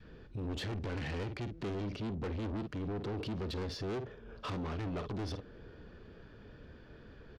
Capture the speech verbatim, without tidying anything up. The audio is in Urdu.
مجھے ڈر ہے کہ تیل کی بڑھی ہوئی قیمتوں کی وجہ سے ہمارے نقد